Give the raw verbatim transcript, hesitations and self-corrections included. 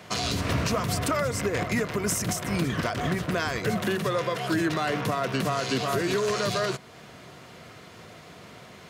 Drops Thursday, April sixteenth at midnight. And people have a free mind party, party, party. The universe.